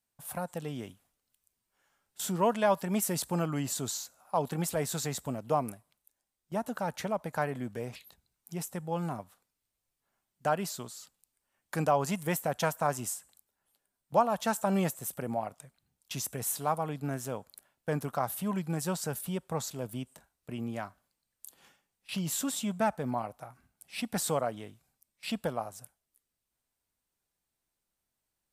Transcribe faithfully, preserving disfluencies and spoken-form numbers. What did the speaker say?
fratele ei. Surorile au trimis să-i spună lui Iisus, au trimis la Iisus să-i spună, Doamne, iată că acela pe care îl iubești este bolnav. Dar Iisus, când a auzit vestea aceasta, a zis, boala aceasta nu este spre moarte, ci spre slava lui Dumnezeu, pentru ca Fiul lui Dumnezeu să fie proslăvit prin ea. Și Iisus iubea pe Marta și pe sora ei și pe Lazar.